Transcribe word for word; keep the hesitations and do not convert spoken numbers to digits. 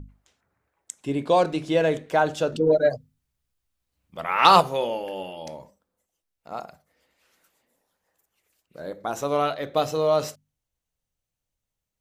Ti ricordi chi era il calciatore? Bravo! Ah, è passato la, è passato la